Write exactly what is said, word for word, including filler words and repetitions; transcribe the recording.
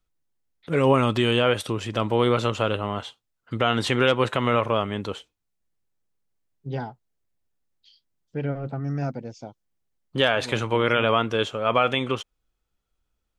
Pero bueno, tío, ya ves tú, si tampoco ibas a usar eso más. En plan, siempre le puedes cambiar los rodamientos. Ya, pero también me da pereza. Ya, es que es un Bueno, poco pues no. irrelevante eso. Aparte, incluso